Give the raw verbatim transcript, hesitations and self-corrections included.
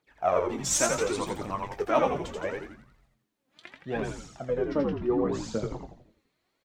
uh, being centers of economic development, right? Yes, I mean, I try to be always uh,